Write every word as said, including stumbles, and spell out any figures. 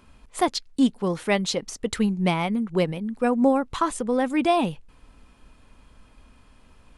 Such equal friendships between men and women grow more possible every day.